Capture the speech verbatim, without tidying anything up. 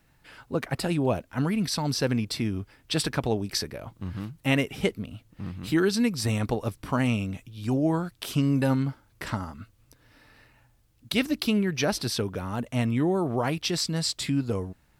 Look, I tell you what, I'm reading Psalm seventy-two just a couple of weeks ago, mm-hmm. and it hit me. Mm-hmm. Here is an example of praying, your kingdom come. Give the king your justice, O God, and your righteousness to the